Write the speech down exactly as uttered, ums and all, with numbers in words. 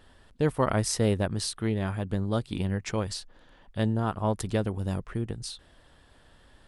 Therefore I say that Missus Greenow had been lucky in her choice, and not altogether without prudence.